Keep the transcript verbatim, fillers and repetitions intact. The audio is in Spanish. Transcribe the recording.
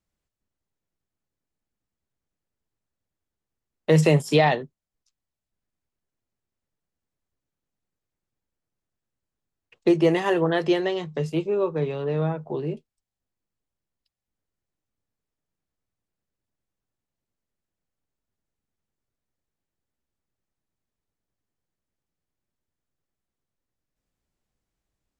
Esencial. ¿Y tienes alguna tienda en específico que yo deba acudir?